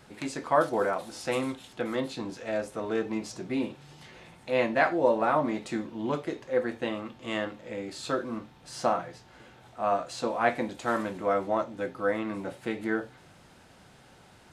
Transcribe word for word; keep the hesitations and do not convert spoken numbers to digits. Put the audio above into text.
a piece of cardboard out the same dimensions as the lid needs to be. And that will allow me to look at everything in a certain size. Uh, so I can determine, do I want the grain in the figure